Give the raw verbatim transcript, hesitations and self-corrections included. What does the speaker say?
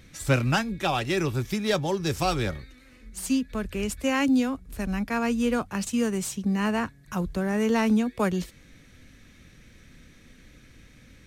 Fernán Caballero, Cecilia Molde Faber. Sí, porque este año Fernán Caballero ha sido designada autora del año por el